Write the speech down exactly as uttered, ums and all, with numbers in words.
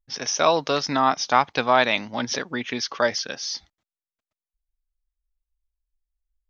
A cell does not stop dividing once it reaches crisis.